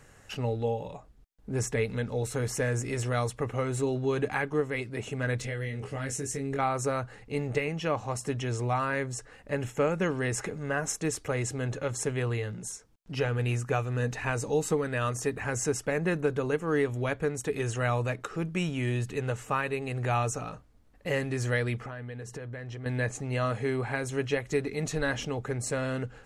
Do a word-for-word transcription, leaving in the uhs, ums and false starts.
international law. The statement also says Israel's proposal would aggravate the humanitarian crisis in Gaza, endanger hostages' lives, and further risk mass displacement of civilians. Germany's government has also announced it has suspended the delivery of weapons to Israel that could be used in the fighting in Gaza. And Israeli Prime Minister Benjamin Netanyahu has rejected international concern